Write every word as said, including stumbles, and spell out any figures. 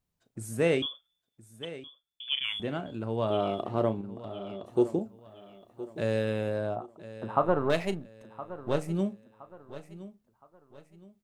ازاي ازاي عندنا اللي هو هرم آه، خوفو. آه، الحجر الواحد وزنه وزنه